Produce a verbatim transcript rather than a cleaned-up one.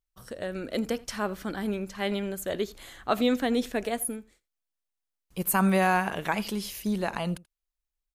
ähm, entdeckt habe von einigen Teilnehmern. Das werde ich auf jeden Fall nicht vergessen. Jetzt haben wir reichlich viele Eindrücke